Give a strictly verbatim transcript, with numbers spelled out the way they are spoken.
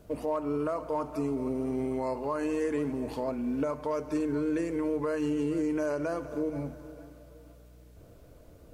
مخلقة وغير مخلقة لنبين لكم